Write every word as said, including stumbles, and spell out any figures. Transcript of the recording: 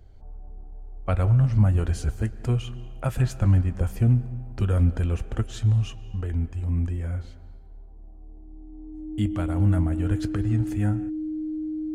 Para unos mayores efectos, haz esta meditación durante los próximos veintiún días. Y para una mayor experiencia,